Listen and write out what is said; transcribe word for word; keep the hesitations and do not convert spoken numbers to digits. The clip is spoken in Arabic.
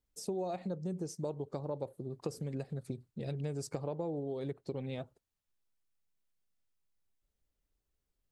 بس هو احنا بندرس برضه كهرباء في القسم اللي احنا فيه، يعني بندرس كهرباء والكترونيات.